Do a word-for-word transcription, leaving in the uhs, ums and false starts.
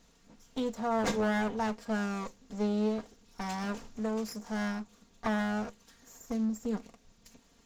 It was like uh, they had lost uh, something.